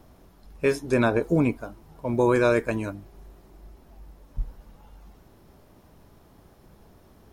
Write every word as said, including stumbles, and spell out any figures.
Es de nave única, con bóveda de cañón.